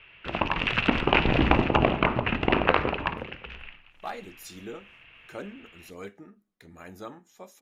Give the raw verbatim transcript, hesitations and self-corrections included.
Beide Ziele können und sollten gemeinsam verfolgt werden.